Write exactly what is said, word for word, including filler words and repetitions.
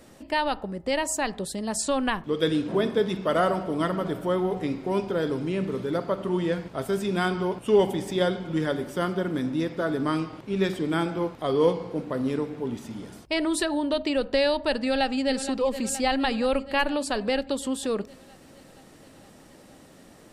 A cometer asaltos en la zona. Los delincuentes dispararon con armas de fuego en contra de los miembros de la patrulla, asesinando a su oficial Luis Alexander Mendieta Alemán y lesionando a dos compañeros policías. En un segundo tiroteo perdió la vida el suboficial mayor Carlos Alberto Sucio Ortiz.